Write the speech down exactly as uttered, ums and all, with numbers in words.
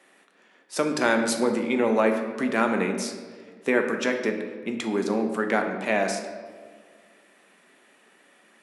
Sometimes when the inner life predominates, they are projected into his own forgotten past.